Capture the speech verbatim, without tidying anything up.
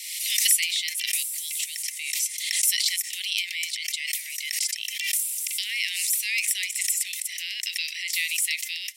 Conversations about cultural taboos, such as body image and gender identity. I am so excited to talk to her about her journey so far.